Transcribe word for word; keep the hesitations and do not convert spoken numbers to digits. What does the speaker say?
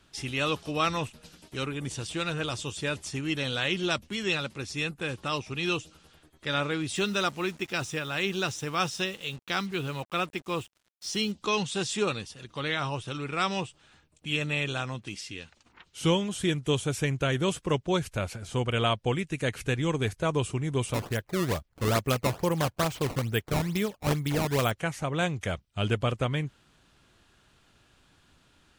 Exiliados cubanos y organizaciones de la sociedad civil en la isla piden al presidente de Estados Unidos que la revisión de la política hacia la isla se base en cambios democráticos sin concesiones. El colega José Luis Ramos tiene la noticia. Son ciento sesenta y dos propuestas sobre la política exterior de Estados Unidos hacia Cuba. La plataforma Pasos de Cambio ha enviado a la Casa Blanca, al Departamento